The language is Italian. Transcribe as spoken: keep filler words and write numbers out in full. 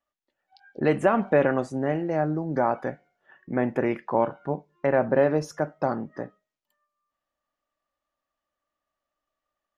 Le zampe erano snelle e allungate, mentre il corpo era breve e scattante.